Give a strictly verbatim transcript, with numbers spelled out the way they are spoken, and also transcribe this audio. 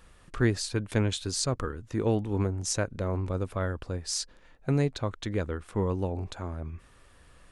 The priest had finished his supper. The old woman sat down by the fireplace, and they talked together for a long time.